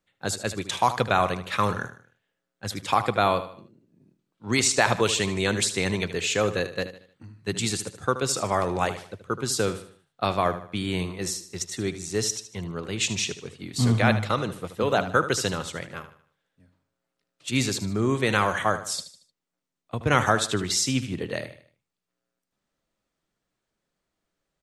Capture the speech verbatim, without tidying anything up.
as, as we talk about Encounter, as we talk about reestablishing the understanding of this show that that that Jesus, the purpose of our life, the purpose of of our being is is to exist in relationship with you. So mm-hmm. God, come and fulfill that purpose in us right now. Yeah. Jesus, move in our hearts. Open our hearts to receive you today.